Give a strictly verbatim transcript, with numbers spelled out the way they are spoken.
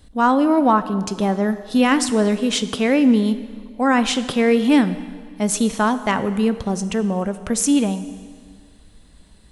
While we were walking together, he asked whether he should carry me or I should carry him, as he thought that would be a pleasanter mode of proceeding.